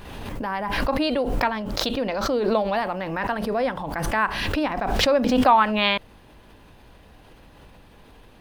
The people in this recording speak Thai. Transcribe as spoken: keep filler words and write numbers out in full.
ได้ได้ก็พี่ดูกำลังคิดอยู่เนี่ยก็คือลงไว้แต่ตำแหน่งแม่กำลังคิดว่าอย่างของกัสกาพี่อยากแบบช่วยเป็นพิธีกรไง